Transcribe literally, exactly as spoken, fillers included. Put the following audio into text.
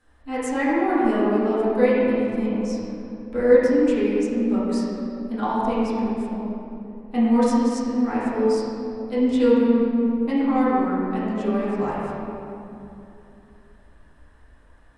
At Sagamore Hill we love a great many things, birds and trees and books and all things beautiful, and horses and rifles and children and hard work and the joy of life.